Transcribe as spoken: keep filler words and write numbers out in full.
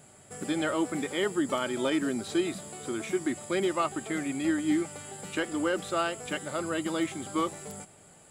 but then they're open to everybody later in the season. So there should be plenty of opportunity near you. Check the website, check the hunting regulations book.